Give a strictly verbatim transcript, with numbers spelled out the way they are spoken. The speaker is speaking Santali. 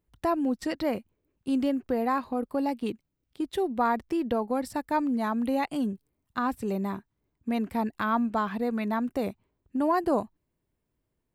ᱦᱟᱯᱛᱟ ᱢᱩᱪᱟᱹᱫ ᱨᱮ ᱤᱧᱨᱮᱱ ᱯᱮᱲᱟ ᱦᱚᱲ ᱠᱚ ᱞᱟᱹᱜᱤᱫ ᱠᱤᱪᱷᱩ ᱵᱟᱹᱲᱛᱤ ᱰᱚᱜᱚᱨ ᱥᱟᱠᱟᱢ ᱧᱟᱢ ᱨᱮᱭᱟᱜ ᱤᱧ ᱟᱸᱥ ᱞᱮᱱᱟ, ᱢᱮᱱᱠᱷᱟᱱ ᱟᱢ ᱵᱟᱦᱨᱮ ᱢᱮᱱᱟᱢᱛᱮ ᱱᱚᱶᱟ ᱫᱚ